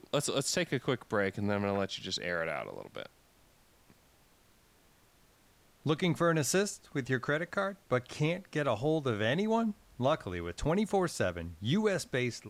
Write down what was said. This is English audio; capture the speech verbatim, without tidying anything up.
let's let's take a quick break, and then I'm going to let you just air it out a little bit. Looking for an assist with your credit card, but can't get a hold of anyone? Luckily, with twenty-four seven U S-based